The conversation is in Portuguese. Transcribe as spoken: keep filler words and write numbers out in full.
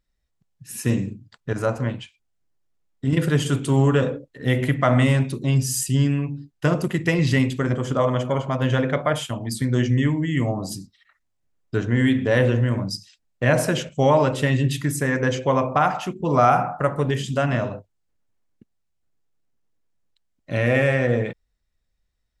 Sim, exatamente. Infraestrutura, equipamento, ensino, tanto que tem gente, por exemplo, eu estudava numa escola chamada Angélica Paixão, isso em dois mil e onze, dois mil e dez, dois mil e onze. Essa escola tinha gente que saía da escola particular para poder estudar nela. É,